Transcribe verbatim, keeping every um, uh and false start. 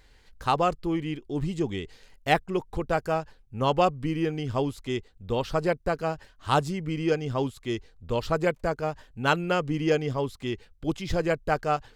খাবার তৈরির অভিযোগে এক লক্ষ টাকা, নবাব বিরিয়ানি হাউজকে দশ হাজার টাকা, হাজী বিরিয়ানি হাউজকে দশ হাজার টাকা, নান্না বিরিয়ানি হাউজকে পঁচিশ হাজার টাকা